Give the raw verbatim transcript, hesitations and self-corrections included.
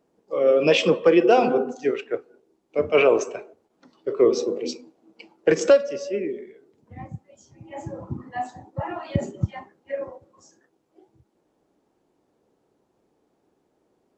Начну по рядам. Вот, девушка, пожалуйста, какой у вас вопрос? Представьтесь и... Здравствуйте, меня зовут Наташа Акбарова, я студентка первого курса.